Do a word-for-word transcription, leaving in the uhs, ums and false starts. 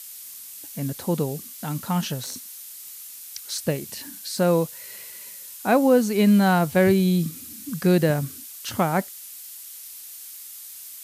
in a total unconscious state. So I was in a very good uh, track.